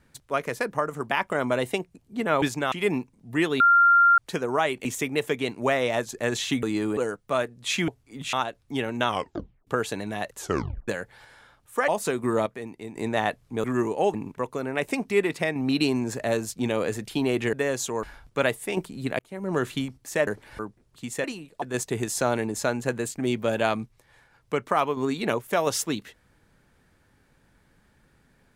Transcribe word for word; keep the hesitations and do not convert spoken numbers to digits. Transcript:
like I said, part of her background, but I think, you know, is not, she didn't really to the right a significant way as as she you, but she was not, you know, not a person in that there. Fred also grew up in, in, in that, grew old in Brooklyn, and I think did attend meetings as, you know, as a teenager, this or, but I think, you know, I can't remember if he said, or, or he said he said this to his son, and his son said this to me, but, um, but probably, you know, fell asleep